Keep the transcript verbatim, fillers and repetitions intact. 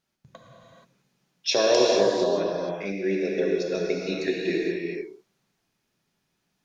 Charles walked on, angry that there was nothing he could do.